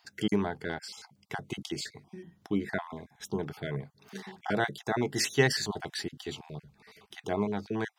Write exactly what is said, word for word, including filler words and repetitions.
κλίμακας κατοίκηση που είχαμε στην επιφάνεια. Άρα κοιτάμε τις σχέσεις μεταξύ οικισμών. Κοιτάμε να δούμε